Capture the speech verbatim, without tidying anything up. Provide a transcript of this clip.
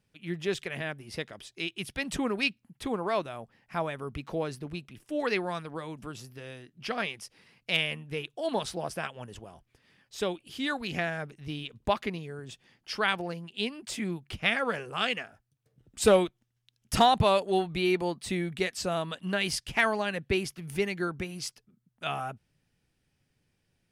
you're just going to have these hiccups. It's been two in a week, two in a row, though, however, because the week before they were on the road versus the Giants, and they almost lost that one as well. So here we have the Buccaneers traveling into Carolina. So Tampa will be able to get some nice Carolina-based, vinegar-based uh,